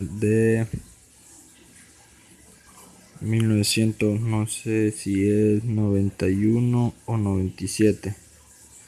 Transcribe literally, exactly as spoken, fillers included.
de mil novecientos, no sé si es noventa y uno o noventa y siete.